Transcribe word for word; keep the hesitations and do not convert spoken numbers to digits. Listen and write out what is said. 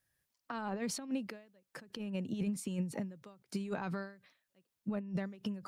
Uh, there's so many good like cooking and eating scenes in the book. Do you ever, like when they're making a